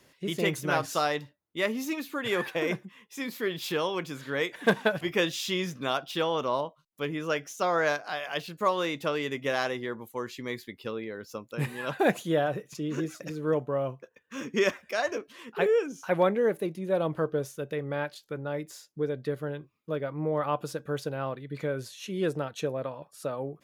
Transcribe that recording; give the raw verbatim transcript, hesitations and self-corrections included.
he, he takes him nice. outside. Yeah, he seems pretty okay. He seems pretty chill, which is great because she's not chill at all. But he's like, sorry, I, I should probably tell you to get out of here before she makes me kill you or something, you know? Yeah, see, he's, he's a real bro. Yeah, kind of. It I, is. I wonder if they do that on purpose, that they match the knights with a different, like a more opposite personality, because she is not chill at all. So